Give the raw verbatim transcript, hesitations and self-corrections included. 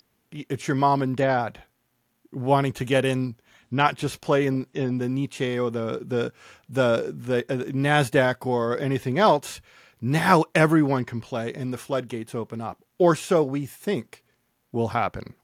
it's your mom and dad wanting to get in, not just play in, in the Nietzsche or the the the the uh, NASDAQ or anything else. Now everyone can play, and the floodgates open up, or so we think will happen.